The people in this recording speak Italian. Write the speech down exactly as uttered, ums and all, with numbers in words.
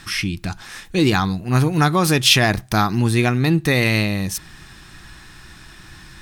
uscita. Vediamo, una, una cosa è certa, musicalmente